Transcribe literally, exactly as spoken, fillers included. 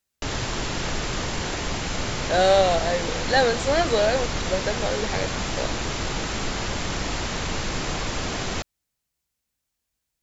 اه ايوه، لا بس وانا صغيرة ما كنتش بهتم اوي بالحاجات دي بصراحة.